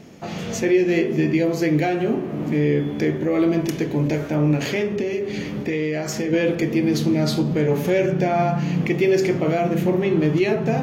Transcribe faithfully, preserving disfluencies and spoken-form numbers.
serie de, de digamos de engaño. Eh, te, probablemente te contacta un agente, te hace ver que tienes una super oferta, que tienes que pagar de forma inmediata.